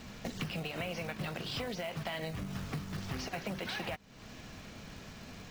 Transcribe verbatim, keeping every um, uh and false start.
can be amazing, but if nobody hears it, then, so I think that she gets